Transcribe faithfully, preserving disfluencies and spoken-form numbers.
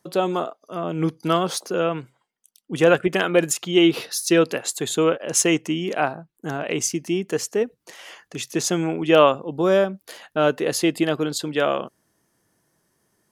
tam uh, nutnost um, udělat takový ten americký jejich S C I O test, což jsou S A T a uh, A C T testy. Takže ty jsem udělal oboje. Uh, ty S A T nakonec jsem udělal